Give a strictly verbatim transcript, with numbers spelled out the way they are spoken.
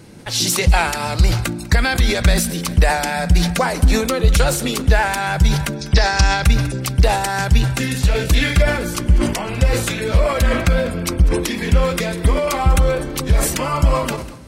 She say, ah, me, can I be your bestie? Dabby, why? You know they trust me, Dabby, Dabby, Dabby. These just you girls, unless you hold them, if you don't get go away, yes, mama.